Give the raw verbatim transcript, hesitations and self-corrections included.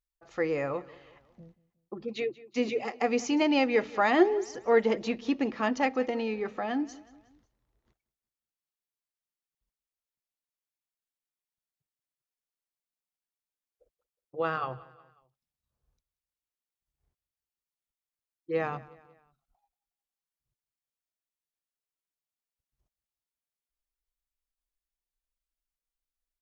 for you. Did you did you have you seen any of your friends, or did, do you keep in contact with any of your friends? Wow. Yeah.